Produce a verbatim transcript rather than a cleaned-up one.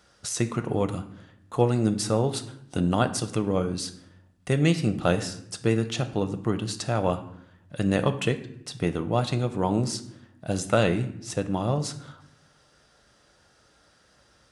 a secret order, calling themselves the Knights of the Rose, their meeting place to be the chapel of the Brutus Tower, and their object to be the righting of wrongs, as they, said Miles,